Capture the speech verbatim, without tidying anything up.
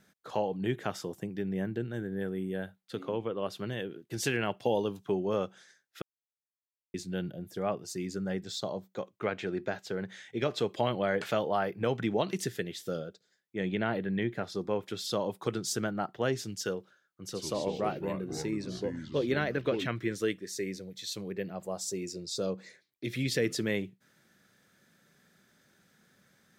caught up Newcastle, I think, in the end, didn't they? They nearly uh, took over at the last minute. Considering how poor Liverpool were for the season and, and throughout the season, they just sort of got gradually better. And it got to a point where it felt like nobody wanted to finish third. You know, United and Newcastle both just sort of couldn't cement that place until until so sort, sort of right at the right end of the season. The but season. Look, United have got Champions League this season, which is something we didn't have last season. So if you say to me,